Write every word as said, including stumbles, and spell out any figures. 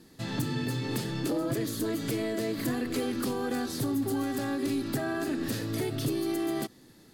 Por eso hay que dejar que el corazón pueda gritar.